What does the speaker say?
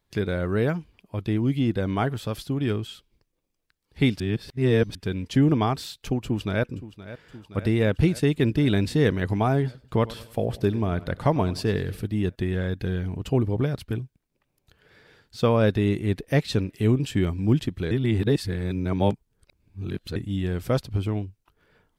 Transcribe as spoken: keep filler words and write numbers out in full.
Det er Rare, og det er udgivet af Microsoft Studios. Helt det. Det er den tyvende marts to tusind og atten, og det er pt. Ikke en del af en serie, men jeg kunne meget godt forestille mig, at der kommer en serie, fordi at det er et uh, utroligt populært spil. Så er det et action-eventyr multiplayer. Det er lige i uh, første person.